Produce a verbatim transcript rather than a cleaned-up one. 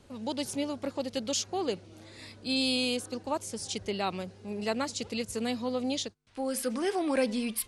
Будуть сміливо приходити до школи і спілкуватися з вчителями. Для нас, вчителів, це найголовніше. По-особливому радіють